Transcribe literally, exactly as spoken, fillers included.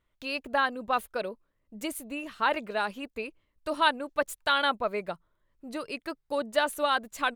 cake ਦਾ ਅਨੁਭਵ ਕਰੋ ਜਿਸ ਦੀ ਹਰ ਗ੍ਰਾਹੀ 'ਤੇ ਤੁਹਾਨੂੰ ਪਛਤਾਣਾ ਪਵੇਗਾ, ਜੋ ਇੱਕ ਕੋਝਾ ਸੁਆਦ ਛੱਡ